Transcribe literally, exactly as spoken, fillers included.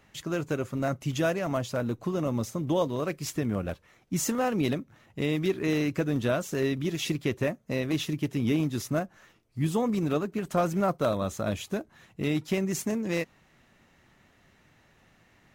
başkaları tarafından ticari amaçlarla kullanılmasını doğal olarak istemiyorlar. İsim vermeyelim. E, bir e, kadıncağız e, bir şirkete e, ve şirketin yayıncısına yüz on bin liralık bir tazminat davası açtı. E, kendisinin ve